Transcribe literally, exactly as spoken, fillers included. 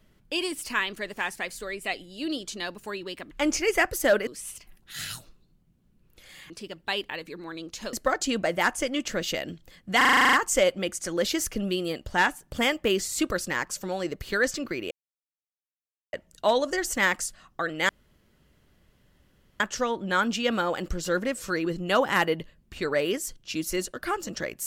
It is time for the Fast Five stories that you need to know before you wake up. And today's episode is... Take a bite out of your morning toast. It's brought to you by That's It Nutrition. That's It makes delicious, convenient, plant-based super snacks from only the purest ingredients. All of their snacks are natural, non-G M O, and preservative-free with no added purees, juices, or concentrates.